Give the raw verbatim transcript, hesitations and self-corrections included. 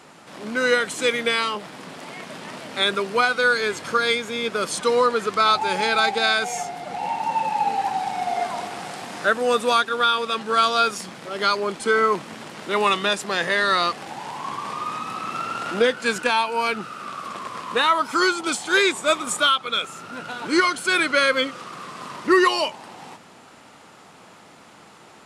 New York City now, and the weather is crazy. The storm is about to hit, I guess. Everyone's walking around with umbrellas. I got one too. They want to mess my hair up. Nick just got one. Now we're cruising the streets. Nothing's stopping us. New York City, baby. New York.